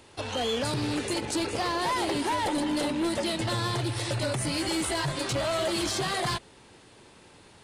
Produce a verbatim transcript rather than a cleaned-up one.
बलम पिचकारी तूने मुझे मारी तो सीधी सादी छोड़ी शराब